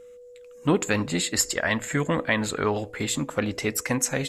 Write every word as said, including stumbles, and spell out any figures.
Notwendig ist die Einführung eines europäischen Qualitätskennzeichens